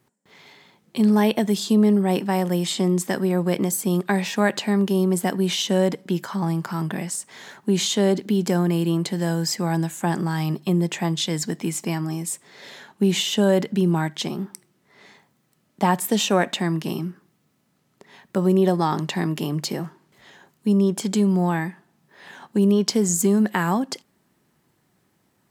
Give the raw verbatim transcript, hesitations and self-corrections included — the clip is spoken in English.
In light of the human right violations that we are witnessing, our short-term game is that we should be calling Congress. We should be donating to those who are on the front line in the trenches with these families. We should be marching. That's the short-term game. But we need a long-term game too. We need to do more. We need to zoom out